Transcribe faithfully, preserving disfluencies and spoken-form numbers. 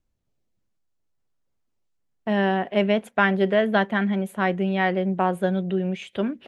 Eee, evet, bence de zaten, hani, saydığın yerlerin bazılarını duymuştum.